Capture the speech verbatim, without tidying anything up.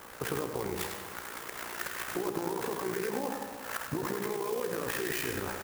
Прошу запомнить. Вот на высоком берегу двухметровое озеро все исчезло.